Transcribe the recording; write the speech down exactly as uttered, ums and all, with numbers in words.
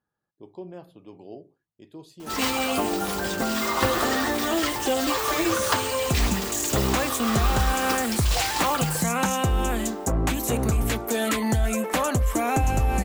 Le commerce de gros est aussi important.